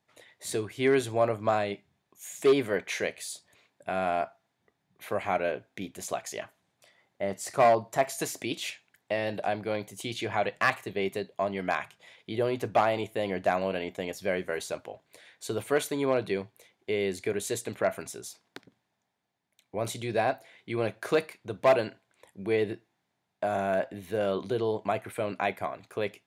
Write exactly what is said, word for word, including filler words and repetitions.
So here's one of my favorite tricks uh, for how to beat dyslexia. It's called text-to-speech, and I'm going to teach you how to activate it on your Mac. You don't need to buy anything or download anything. It's very, very simple. So the first thing you want to do is go to System Preferences. Once you do that, you want to click the button with uh, the little microphone icon. Click